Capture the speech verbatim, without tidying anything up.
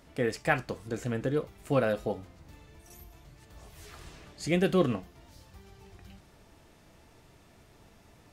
que descarto del cementerio fuera del juego. Siguiente turno.